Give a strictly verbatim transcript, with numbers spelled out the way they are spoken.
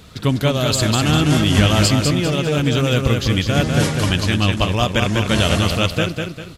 Com cada setmana, i a la sintonia de la teva emissora de proximitat, comencem a parlar per no callar la nostra terra.